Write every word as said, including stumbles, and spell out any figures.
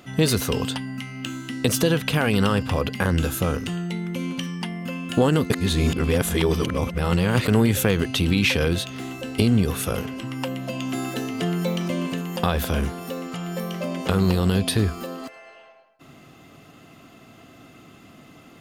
Here's a thought. Instead of carrying an iPod and a phone, why not and all your favorite T V shows in your phone? iPhone. Only on O two.